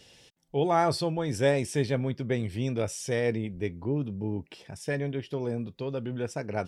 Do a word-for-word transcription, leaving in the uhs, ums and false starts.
Olá, eu sou Moisés, seja muito bem-vindo à série The Good Book, a série onde eu estou lendo toda a Bíblia Sagrada.